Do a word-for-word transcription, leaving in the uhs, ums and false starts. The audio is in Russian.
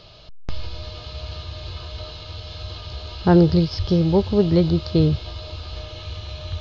английские буквы для детей